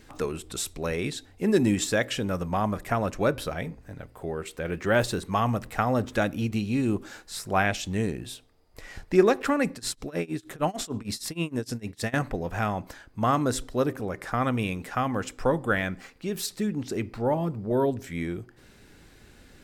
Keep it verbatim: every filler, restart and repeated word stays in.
those displays in the news section of the Monmouth College website, and of course that address is monmouthcollege.edu slash news. The electronic displays could also be seen as an example of how Monmouth's Political Economy and Commerce program gives students a broad worldview